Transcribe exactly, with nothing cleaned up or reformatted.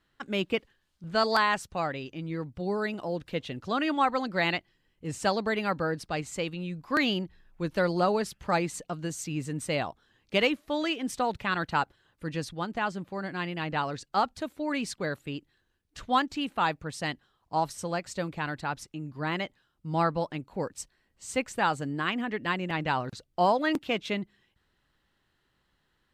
Make it the last party in your boring old kitchen. Colonial Marble and Granite is celebrating our birds by saving you green with their lowest price of the season sale. Get a fully installed countertop for just one thousand four hundred ninety-nine dollars, up to forty square feet, twenty-five percent off select stone countertops in granite, marble, and quartz. six thousand nine hundred ninety-nine dollars, all in kitchen.